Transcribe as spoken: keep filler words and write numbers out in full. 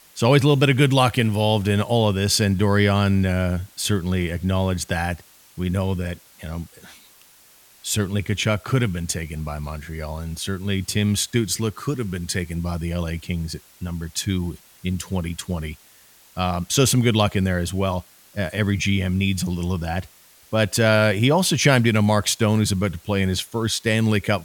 There's always a little bit of good luck involved in all of this, and Dorian uh, certainly acknowledged that. We know that, you know, certainly Tkachuk could have been taken by Montreal, and certainly Tim Stützle could have been taken by the L A Kings at number two in twenty twenty. Um, so some good luck in there as well. Uh, every G M needs a little of that. But uh, he also chimed in on Mark Stone, who's about to play in his first Stanley Cup